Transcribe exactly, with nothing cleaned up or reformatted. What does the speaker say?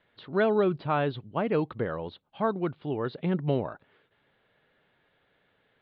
railroad ties, white oak barrels, hardwood floors, and more.